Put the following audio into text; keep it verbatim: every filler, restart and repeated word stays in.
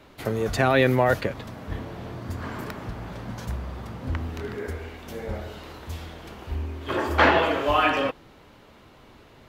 from the Italian market.